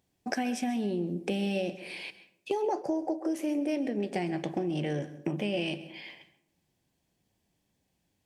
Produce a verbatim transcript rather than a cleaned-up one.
会社員で、一応まあ広告宣伝部みたいなところにいるので、